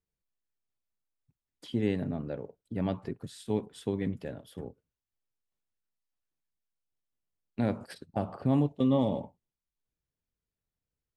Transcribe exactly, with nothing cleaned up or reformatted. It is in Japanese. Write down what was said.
綺麗な、なんだろう、山っていうか、草草原みたいな、そう。なんかく、あ、熊本の、